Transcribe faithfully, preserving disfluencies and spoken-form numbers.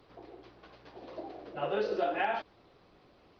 Now this is an